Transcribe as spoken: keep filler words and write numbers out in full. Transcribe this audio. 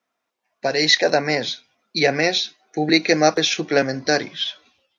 Apareix cada mes i, a més, publica mapes suplementaris.